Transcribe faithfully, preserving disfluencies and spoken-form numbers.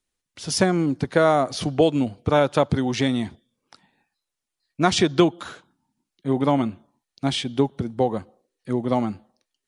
съвсем така свободно правя това приложение. Нашият дълг е огромен. Нашият дълг пред Бога е огромен.